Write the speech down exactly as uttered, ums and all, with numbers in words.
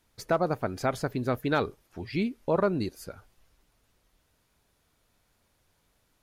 Restava defensar-se fins al final, fugir o rendir-se.